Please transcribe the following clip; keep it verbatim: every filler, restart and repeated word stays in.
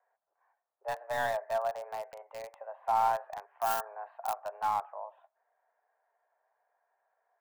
This variability may be due to the size and firmness of the nodules.